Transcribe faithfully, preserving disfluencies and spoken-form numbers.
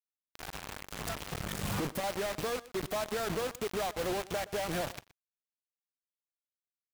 Good five-yard burst, good five-yard burst, good drop. It'll work back downhill.